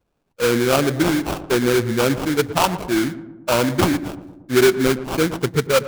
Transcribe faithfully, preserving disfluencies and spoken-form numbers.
and on the beach, and there's one thing to come to on the beach, would it make sense to put that